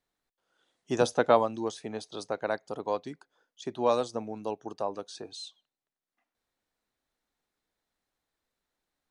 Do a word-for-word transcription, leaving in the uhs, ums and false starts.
Hi destacaven dues finestres de caràcter gòtic situades damunt del portal d'accés.